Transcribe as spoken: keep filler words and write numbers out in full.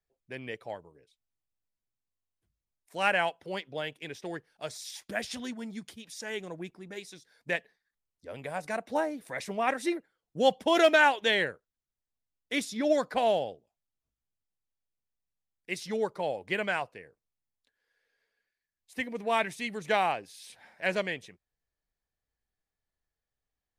than Nick Harbor is. Flat out, point blank in a story, especially when you keep saying on a weekly basis that young guys got to play, freshman wide receiver. Well, put them out there. It's your call. It's your call. Get them out there. Sticking with wide receivers, guys, as I mentioned,